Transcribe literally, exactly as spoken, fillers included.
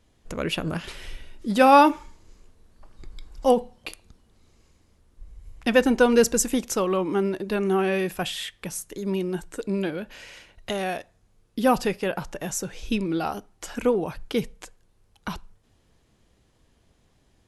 vad du känner. Ja, och jag vet inte om det är specifikt solo, men den har jag ju färskast i minnet nu. Eh, jag tycker att det är så himla tråkigt att